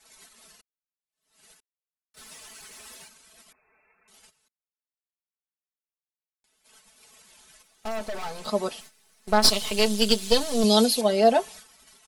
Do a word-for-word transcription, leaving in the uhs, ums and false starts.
اه طبعا، يا خبر، بعشق الحاجات دي جدا من وانا صغيرة.